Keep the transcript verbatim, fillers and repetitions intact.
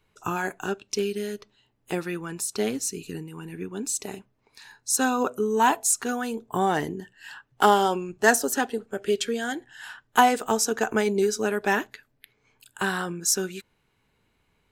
are updated every Wednesday, so you get a new one every Wednesday. So lots going on. Um, that's what's happening with my Patreon. I've also got my newsletter back. Um, so if you